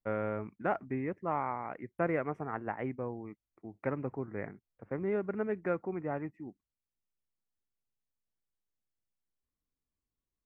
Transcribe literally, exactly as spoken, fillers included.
آم، لا بيطلع يتريق مثلا على اللعيبه و- والكلام ده كله، يعني انت فاهمني، هي برنامج كوميدي على اليوتيوب.